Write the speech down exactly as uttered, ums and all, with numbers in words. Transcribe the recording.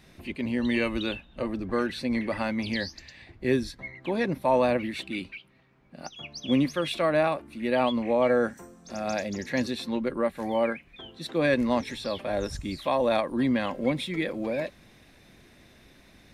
if you can hear me over the over the birds singing behind me here, is go ahead and fall out of your ski. Uh, when you first start out, if you get out in the water uh, and you're transitioning a little bit rougher water, just go ahead and launch yourself out of the ski, fall out, remount. Once you get wet,